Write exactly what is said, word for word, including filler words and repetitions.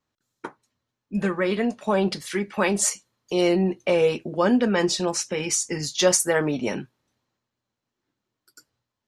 The radon point of three points in a one-dimensional space is just their median.